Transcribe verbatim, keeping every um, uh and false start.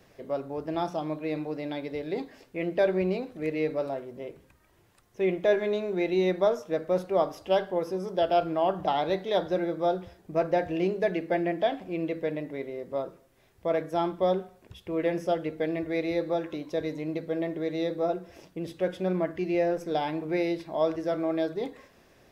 ಬೋಧನಾ ಸಾಮಗ್ರಿ ಎಂಬುದು ಏನಾಗಿದೆ ಇಲ್ಲಿ ಇಂಟರ್ವಿನಿಂಗ್ ವೇರಿಯೇಬಲ್ ಆಗಿದೆ. So intervening variables refers to abstract processes that are not directly ಅಬ್ಸರ್ವೇಬಲ್ but that link the dependent and independent variable. For example, students are dependent variable, teacher is independent variable, instructional materials, language, all these are known as the